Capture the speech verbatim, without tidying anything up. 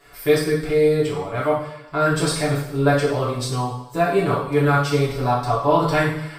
Facebook page or whatever, and just kind of let your audience know that, you know, you're not chained to the laptop all the time,